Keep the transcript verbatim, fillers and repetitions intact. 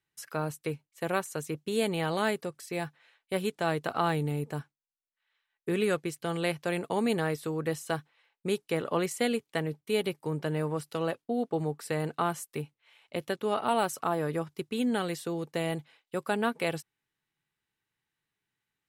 Raskaasti se rassasi pieniä laitoksia ja hitaita aineita. Yliopiston lehtorin ominaisuudessa Mikkel oli selittänyt tiedekuntaneuvostolle uupumukseen asti, että tuo alasajo johti pinnallisuuteen, joka nakersi